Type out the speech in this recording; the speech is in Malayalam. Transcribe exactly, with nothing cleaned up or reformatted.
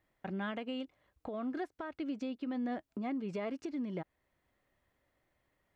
കർണാടകയിൽ കോൺഗ്രസ് പാർട്ടി വിജയിക്കുമെന്ന് ഞാൻ വിചാരിച്ചിരുന്നില്ല.